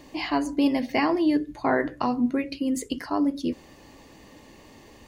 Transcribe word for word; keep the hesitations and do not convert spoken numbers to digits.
It has been a valued part of Britain's ecology.